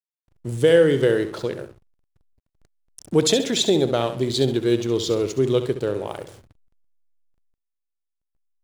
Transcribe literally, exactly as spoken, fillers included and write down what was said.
Very, very clear. What's interesting about these individuals, though, as we look at their life,